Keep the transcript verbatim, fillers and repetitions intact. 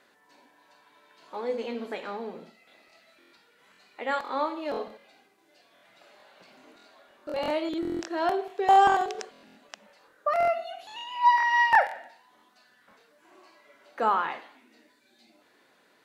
Only the animals I own. I don't own you. Where do you come from? Why are you here? God.